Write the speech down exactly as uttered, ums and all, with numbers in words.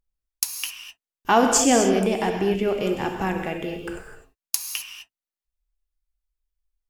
Auchiel mede abiriyo en apar gadek.